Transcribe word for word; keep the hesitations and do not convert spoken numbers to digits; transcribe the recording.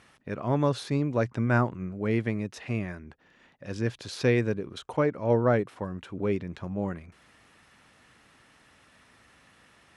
It almost seemed like the mountain waving its hand, as if to say that it was quite all right for him to wait until morning.